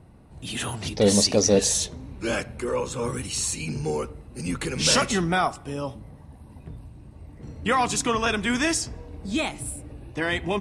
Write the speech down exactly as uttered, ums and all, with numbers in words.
Что ему сказать? That girl's already seen more than you can imagine. Shut your mouth, Bill. You're all just gonna let him do this? Yes. There ain't one